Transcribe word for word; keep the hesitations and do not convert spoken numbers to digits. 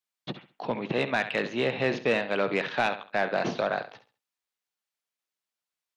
کمیته مرکزی حزب انقلابی خلق در دست دارد.